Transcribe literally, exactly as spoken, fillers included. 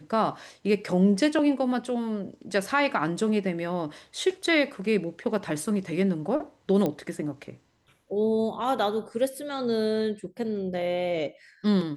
그러니까 이게 경제적인 것만 좀 이제 사회가 안정이 되면 실제 그게 목표가 달성이 되겠는걸? 너는 어떻게 생각해? 어, 아, 나도 그랬으면은 좋겠는데, 응,